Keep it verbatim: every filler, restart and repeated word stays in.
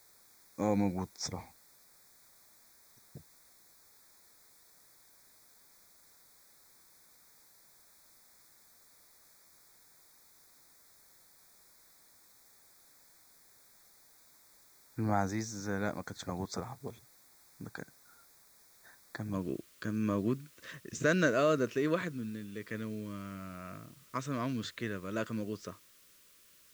اه موجود صراحة. فيلم عزيز لا ما كانش موجود صراحة بقول. ده كان كان موجود كان موجود. استنى اه ده تلاقيه واحد من اللي كانوا آه، حصل معاهم مشكلة بقى. لا كان موجود صح.